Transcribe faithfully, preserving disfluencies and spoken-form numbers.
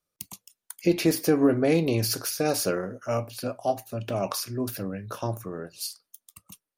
It is the remaining successor of the Orthodox Lutheran Conference.